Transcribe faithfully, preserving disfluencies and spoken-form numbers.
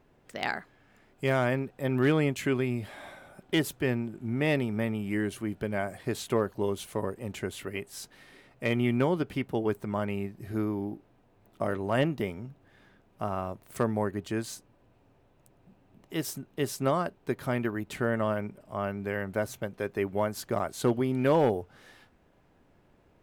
there. Yeah, and, and really and truly, it's been many, many years we've been at historic lows for interest rates. And you know the people with the money who are lending uh, for mortgages, it's it's not the kind of return on, on their investment that they once got. So we know